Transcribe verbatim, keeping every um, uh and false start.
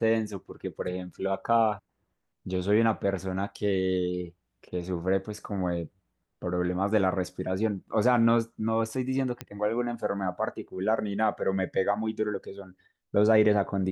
tenso porque, por ejemplo, acá yo soy una persona que, que sufre pues como de problemas de la respiración. O sea, no, no estoy diciendo que tengo alguna enfermedad particular ni nada, pero me pega muy duro lo que son los aires acondicionados